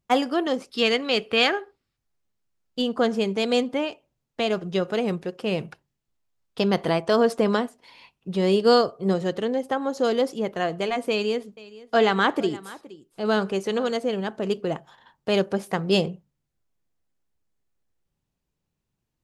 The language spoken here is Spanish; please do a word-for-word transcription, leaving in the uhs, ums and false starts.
Algo nos quieren meter inconscientemente, pero yo, por ejemplo, que, que me atrae todos los temas, yo digo, nosotros no estamos solos y a través de las series o la Matrix, eh, bueno, que eso no es una serie, una película, pero pues también.